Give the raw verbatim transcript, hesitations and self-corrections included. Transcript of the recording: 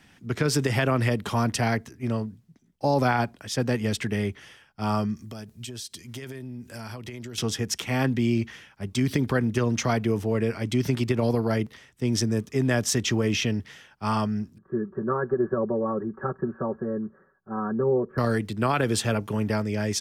because of the head-on-head contact, you know, all that. I said that yesterday. Um, but just given uh, how dangerous those hits can be, I do think Brendan Dillon tried to avoid it. I do think he did all the right things in that in that situation. Um, to, to not get his elbow out, he tucked himself in. Uh, Noel Acciari did not have his head up going down the ice.